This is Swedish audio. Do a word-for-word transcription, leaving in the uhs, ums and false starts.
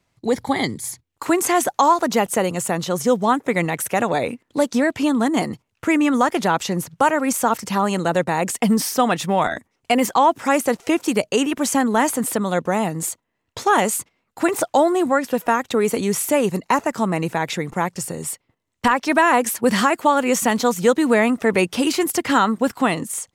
with Quince. Quince has all the jet-setting essentials you'll want for your next getaway, like European linen, premium luggage options, buttery soft Italian leather bags, and so much more. And is all priced at fifty to eighty percent less than similar brands. Plus, Quince only works with factories that use safe and ethical manufacturing practices. Pack your bags with high-quality essentials you'll be wearing for vacations to come with Quince.